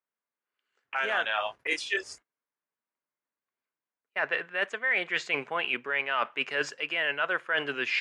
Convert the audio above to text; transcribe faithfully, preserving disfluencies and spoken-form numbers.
I yeah. don't know. It's just... Yeah, th that's a very interesting point you bring up, because, again, another friend of the